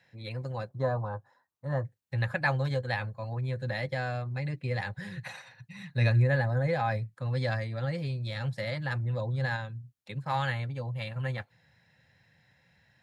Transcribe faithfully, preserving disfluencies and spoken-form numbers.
Vậy tôi ngồi tôi chơi mà. Thế là chừng nào khách đông tôi vô tôi làm, còn bao nhiêu tôi để cho mấy đứa kia làm. Là gần như đã làm quản lý rồi. Còn bây giờ thì quản lý thì nhà ông sẽ làm nhiệm vụ như là kiểm kho này, ví dụ hàng hôm nay nhập